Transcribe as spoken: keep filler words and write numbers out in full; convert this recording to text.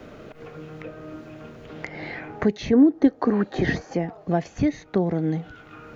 почему ты крутишься во все стороны